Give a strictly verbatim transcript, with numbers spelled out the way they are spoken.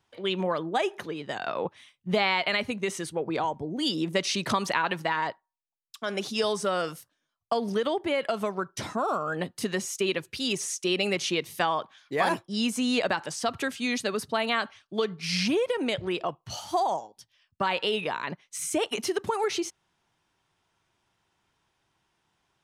more likely, though, that, and I think this is what we all believe, that she comes out of that on the heels of a little bit of a return to the state of peace, stating that she had felt yeah. uneasy about the subterfuge that was playing out, legitimately appalled by Aegon, say, to the point where she